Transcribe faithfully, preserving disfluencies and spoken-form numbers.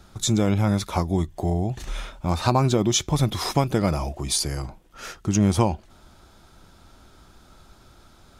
확진자를 향해서 가고 있고 어, 사망자도 십 퍼센트 후반대가 나오고 있어요. 그중에서